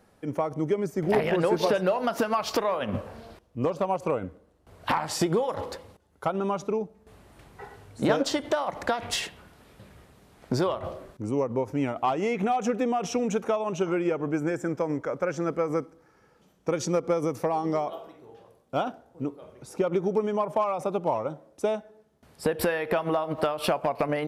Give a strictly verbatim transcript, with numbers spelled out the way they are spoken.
Në fakt nuk jam i sigurt. Ajo nuk shënon më se mashtrojnë. Ndoshta mashtrojnë. A sigurt? Kanë me mashtru? Janë shqiptarët, kaq. Gëzuar. Gëzuar, bof mirë. A je i kënaqur ti më shumë që të ka dhënë qeveria për biznesin ton treqind e pesëdhjetë franga? Ë? Nuk s'ke apliku për mi marr fara sa të parë. Pse? Sepse kam lënë tash apartament